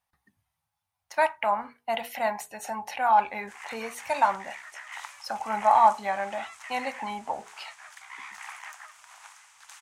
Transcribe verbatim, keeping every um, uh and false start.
Tvärtom är det främst det centraleuropeiska landet som kommer vara avgörande enligt ny bok.